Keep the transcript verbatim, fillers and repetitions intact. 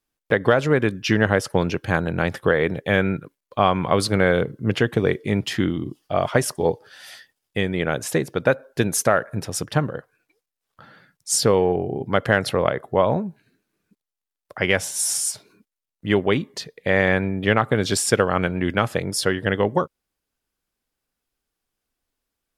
I graduated junior high school in Japan in ninth grade, and um, I was going to matriculate into uh, high school in the United States, but that didn't start until September. So my parents were like, well, I guess you'll wait, and you're not going to just sit around and do nothing. So you're going to go work.